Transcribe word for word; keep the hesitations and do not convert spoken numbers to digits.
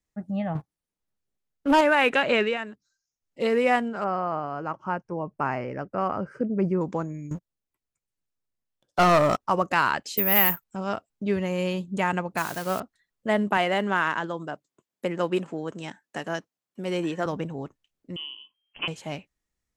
เมื่อกี้เหรอไม่ไม่ก็เอเลี่ยนเอเลี่ยนเอ่อลักพาตัวไปแล้วก็ขึ้นไปอยู่บนเอ่ออวกาศใช่ไหมแล้วก็อยู่ในยานอวกาศแล้วก็แล่นไปแล่นมาอารมณ์แบบเป็นโรบินฮูดเงี้ยแต่ก็ไม่ได้ดีเท่าโรบินฮูดอืมใช่ใช่